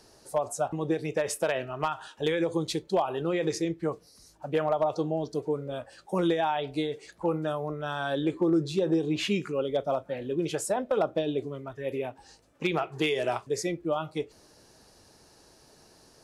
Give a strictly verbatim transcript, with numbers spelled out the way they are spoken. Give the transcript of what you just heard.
forza modernità estrema, ma a livello concettuale noi ad esempio abbiamo lavorato molto con, con le alghe, con l'ecologia del riciclo legata alla pelle, quindi c'è sempre la pelle come materia prima vera, ad esempio anche